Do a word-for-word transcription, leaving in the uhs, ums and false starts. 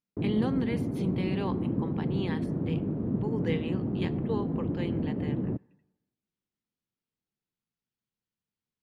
En Londres se integró en compañías de vaudeville y actuó por toda Inglaterra.